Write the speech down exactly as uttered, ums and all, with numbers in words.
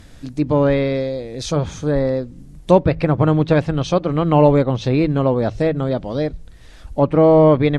el tipo de esos eh, topes que nos ponen muchas veces nosotros, ¿no? No lo voy a conseguir, no lo voy a hacer, no voy a poder. Otros vienen